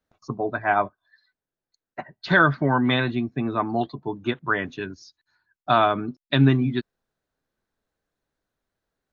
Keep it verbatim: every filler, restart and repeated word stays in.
possible to have Terraform managing things on multiple Git branches, um, and then you just